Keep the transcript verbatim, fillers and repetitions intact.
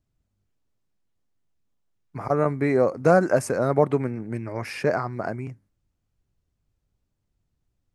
محرم بيه آه، ده الأس... انا برضو من من عشاق عم امين.